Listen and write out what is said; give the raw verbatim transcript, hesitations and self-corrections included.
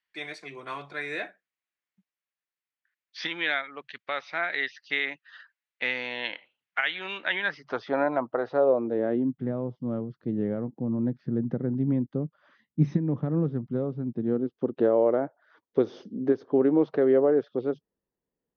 ¿Tienes alguna otra idea? Sí, mira, lo que pasa es que, eh, hay un hay una situación en la empresa donde hay empleados nuevos que llegaron con un excelente rendimiento y se enojaron los empleados anteriores porque ahora, pues, descubrimos que había varias cosas